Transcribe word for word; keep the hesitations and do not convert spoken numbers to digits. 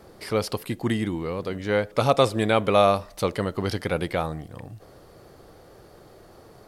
rychle stovky kurýrů, jo? Takže tahle ta změna byla celkem, jako bych řekl, radikální. No.